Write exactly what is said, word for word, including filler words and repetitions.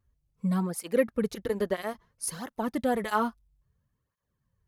நாம சிகரெட் பிடிச்சுட்டு இருந்தத சார் பாத்துட்டாருடா.